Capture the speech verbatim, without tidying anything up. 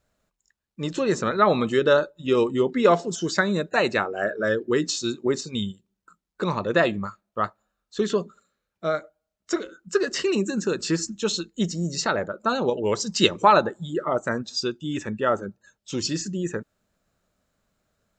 你做点什么让我们觉得有有必要付出相应的代价来来维持维持你更好的待遇嘛，对吧？所以说，呃，这个这个清零政策其实就是一级一级下来的。当然我我是简化了的，一二三，就是第一层、第二层，主席是第一层。